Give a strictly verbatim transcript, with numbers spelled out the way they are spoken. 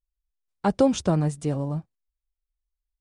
О том, что она сделала.